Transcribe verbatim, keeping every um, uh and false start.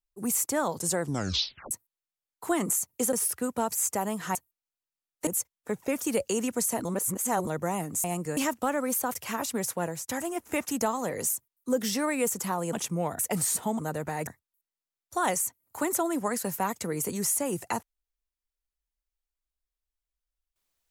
we still deserve nice. Quince is a scoop-up stunning high it's for fifty to eighty percent seller brands and good. We have buttery soft cashmere sweaters starting at fifty dollars. Luxurious Italian, much more, and so much other bag. Plus, Quince only works with factories that use safe, ethical